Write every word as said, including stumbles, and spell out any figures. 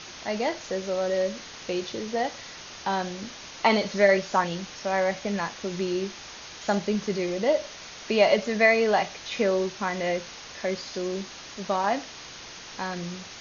I guess. There's a lot of beaches there. Um, and it's very sunny, so I reckon that could be something to do with it. But yeah, it's a very like chill kind of coastal vibe. Um,